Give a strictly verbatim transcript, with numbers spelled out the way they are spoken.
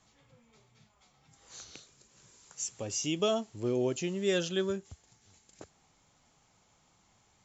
спасибо вы очень вежливы